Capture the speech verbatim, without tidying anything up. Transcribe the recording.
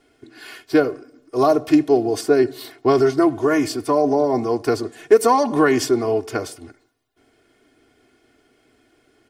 So a lot of people will say, well, there's no grace. It's all law in the Old Testament. It's all grace in the Old Testament.